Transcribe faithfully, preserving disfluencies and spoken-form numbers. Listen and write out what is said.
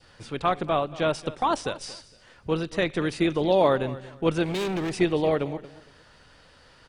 So we talked about just the process. What does it take to receive the Lord, and what does it mean to receive the Lord? And